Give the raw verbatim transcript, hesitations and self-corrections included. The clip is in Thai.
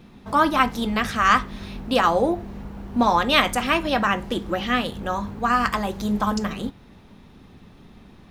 ก็ยากินนะคะเดี๋ยวหมอเนี่ยจะให้พยาบาลติดไว้ให้เนาะว่าอะไรกินตอนไหน